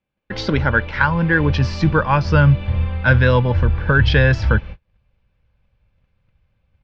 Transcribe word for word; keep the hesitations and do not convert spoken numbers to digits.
So we have our calendar, which is super awesome, available for purchase for